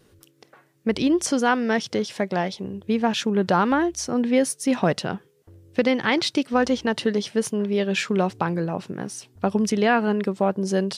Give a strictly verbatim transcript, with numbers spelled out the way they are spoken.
Mit Ihnen zusammen möchte ich vergleichen, wie war Schule damals und wie ist sie heute? Für den Einstieg wollte ich natürlich wissen, wie Ihre Schullaufbahn gelaufen ist, warum Sie Lehrerin geworden sind